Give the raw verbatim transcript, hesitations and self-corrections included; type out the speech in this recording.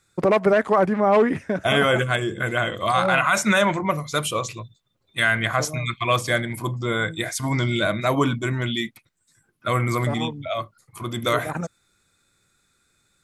البطولات بتاعتكم قديمه قوي. ايوه دي حقيقة، دي حقيقة. انا اه. حاسس ان هي المفروض ما تحسبش اصلا. يعني حاسس ان اه. خلاص، يعني المفروض يحسبوه من ال... من اول البريمير ليج، من اول النظام الجديد اه. بقى المفروض يبداوا يبقى يحسبوا. احنا